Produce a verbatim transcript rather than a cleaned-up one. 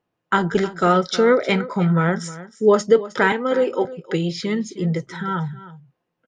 Agriculture and commerce was the primary occupations in the town.